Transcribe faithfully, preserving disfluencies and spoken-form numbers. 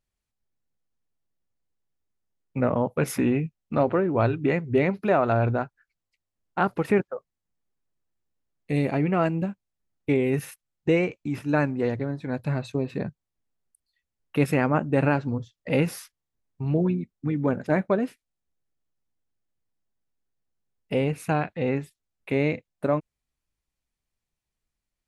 No, pues sí. No, pero igual, bien, bien empleado, la verdad. Ah, por cierto, eh, hay una banda que es de Islandia, ya que mencionaste a Suecia, que se llama The Rasmus. Es muy, muy buena. ¿Sabes cuál es? Esa es que